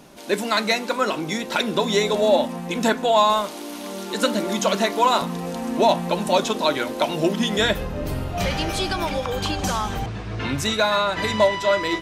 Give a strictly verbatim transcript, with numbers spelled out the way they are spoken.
你副眼鏡咁樣淋雨睇唔到嘢嘅喎，點踢波啊？一陣停雨再踢過啦。哇，咁快出太陽，咁好天嘅。你點知今日會好天㗎？唔知㗎，希望在未